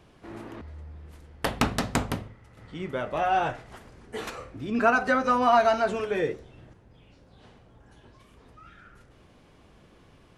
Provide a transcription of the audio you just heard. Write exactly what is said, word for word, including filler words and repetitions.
কি ব্যাপার, দিন খারাপ যাবে তো আমার গান না শুনলে।